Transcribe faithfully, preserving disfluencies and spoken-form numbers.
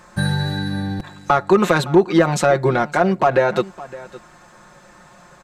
Akun Facebook yang saya gunakan pada